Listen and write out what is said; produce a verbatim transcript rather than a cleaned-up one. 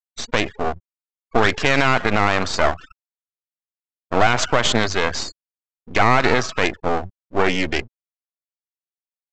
faithful, for he cannot deny himself. The last question is this: God is faithful, will you be?